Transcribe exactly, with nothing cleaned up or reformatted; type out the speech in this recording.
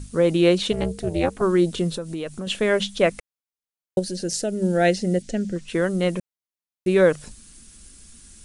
Radiation into the upper regions of the atmosphere is checked. Causes a sudden rise in the temperature near the Earth.